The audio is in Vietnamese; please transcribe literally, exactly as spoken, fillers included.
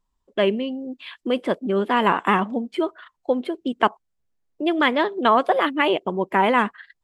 Đấy mình mới chợt nhớ ra là, à, hôm trước hôm trước đi tập nhưng mà nhá, nó rất là hay ở một cái là